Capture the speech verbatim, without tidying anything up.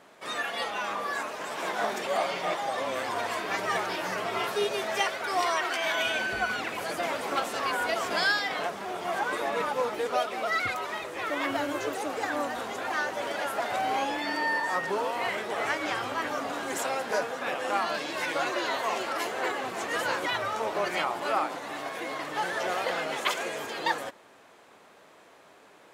Inizia a correre! Posso che sia ah, boh? Andiamo, va! Corriamo, dai!